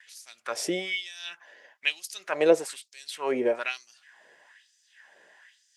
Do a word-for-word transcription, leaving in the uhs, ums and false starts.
fantasía. Me gustan también las de suspenso y de drama.